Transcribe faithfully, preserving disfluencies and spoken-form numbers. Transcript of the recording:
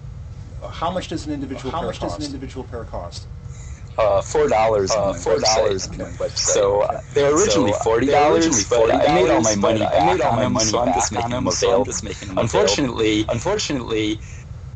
How much does an individual How pair much cost? does an individual pair cost? Uh, four dollars uh, on four dollars on my website. So uh, they were originally so, forty dollars, but I made all my money back. I made all my money back, so I'm just making them available. Unfortunately, unfortunately.